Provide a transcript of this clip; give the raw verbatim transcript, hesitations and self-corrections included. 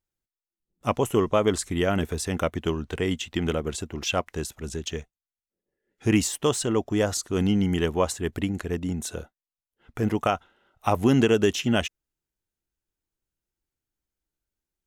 Apostolul Pavel scria în Efeseni, capitolul trei, citim de la versetul șaptesprezece, Hristos să locuiască în inimile voastre prin credință, pentru ca, având rădăcina